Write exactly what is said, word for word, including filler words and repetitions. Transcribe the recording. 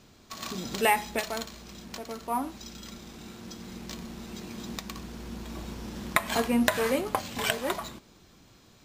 black pepper peppercorn. Again stirring a little bit.